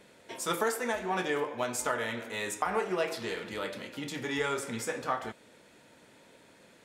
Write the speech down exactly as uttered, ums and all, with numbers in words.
So the first thing that you want to do when starting is find what you like to do. Do you like to make YouTube videos? Can you sit and talk to